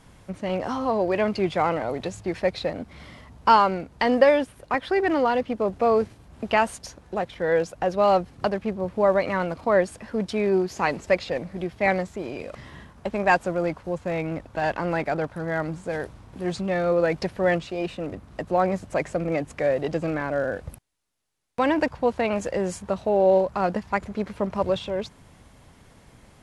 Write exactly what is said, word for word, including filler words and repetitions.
and saying, oh, we don't do genre, we just do fiction. Um, and there's actually been a lot of people, both guest lecturers as well as other people who are right now in the course, who do science fiction, who do fantasy. I think that's a really cool thing, that unlike other programs, there there's no like differentiation. As long as it's like something that's good, it doesn't matter. One of the cool things is the whole, uh, the fact that people from publishers